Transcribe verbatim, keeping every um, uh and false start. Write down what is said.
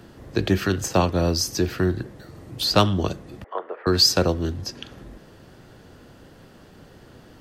The different sagas differ somewhat on the first settlement.